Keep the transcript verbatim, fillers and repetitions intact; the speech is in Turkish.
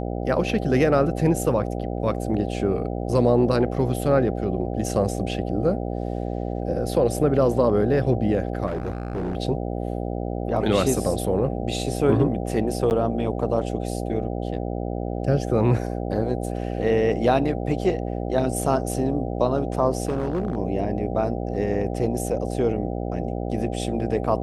Ya o şekilde genelde tenisle vakti, vaktim geçiyor. Zamanında hani profesyonel yapıyordum lisanslı bir şekilde. Ee, sonrasında biraz daha böyle hobiye kaydı benim için. Ya üniversiteden bir şey, sonra. Bir şey söyleyeyim mi? Tenis öğrenmeyi o kadar çok istiyorum ki. Gerçekten mi? Evet. Ee, yani peki yani sen, senin bana bir tavsiyen olur mu? Yani ben e, tenise atıyorum hani gidip şimdi de kat